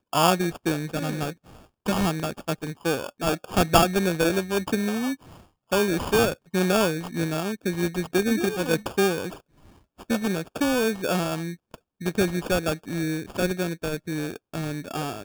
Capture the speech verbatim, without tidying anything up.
Augustine, and I'm like, God, I'm not fucking sure. Like, have I been available to me? Holy shit, who knows, you know, because you're just giving people the tools. Speaking of tools, um, because you said, like, you started on the therapy, and, uh,